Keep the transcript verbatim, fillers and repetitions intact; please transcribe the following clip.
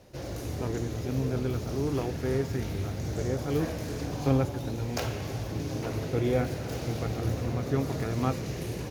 La Organización Mundial de la Salud, la O P S y la Secretaría de Salud son las que tenemos la victoria en cuanto a la información, porque además